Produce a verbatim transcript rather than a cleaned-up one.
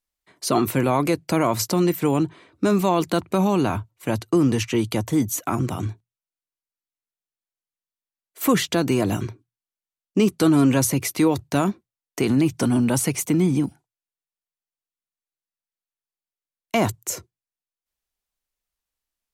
som förlaget tar avstånd ifrån men valt att behålla för att understryka tidsandan. Första delen. nittonhundrasextioåtta till nittonhundrasextionio. ett.